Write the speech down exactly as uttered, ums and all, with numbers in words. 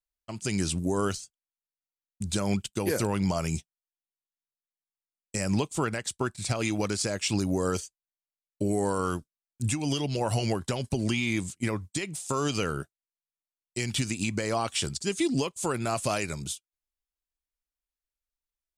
something is worth, don't go yeah. throwing money. And look for an expert to tell you what it's actually worth, or do a little more homework. Don't believe, you know, dig further into the eBay auctions. Because if you look for enough items,